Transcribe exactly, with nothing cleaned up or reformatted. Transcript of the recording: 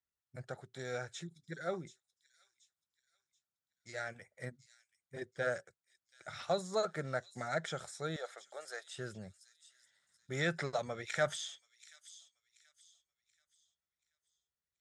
انت كنت هتشيل كتير قوي. يعني انت انت حظك انك معاك شخصية في الجون زي تشيزني، بيطلع ما بيخافش.